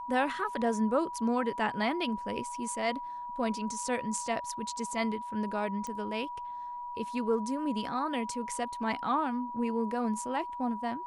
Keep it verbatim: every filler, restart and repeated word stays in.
"There are half a dozen boats moored at that landing place," he said, pointing to certain steps which descended from the garden to the lake. "If you will do me the honor to accept my arm, we will go and select one of them."